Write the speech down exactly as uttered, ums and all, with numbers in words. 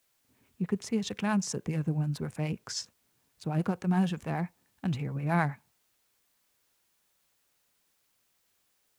You could see at a glance that the other ones were fakes, so I got them out of there, and here we are.